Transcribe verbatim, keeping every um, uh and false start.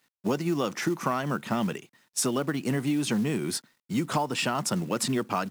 Whether you love true crime or comedy, celebrity interviews or news, you call the shots on what's in your podcast